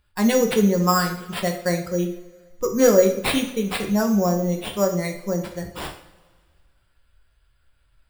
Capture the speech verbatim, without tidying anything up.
I know what's in your mind, he said frankly, but really, the chief thinks it no more than an extraordinary coincidence.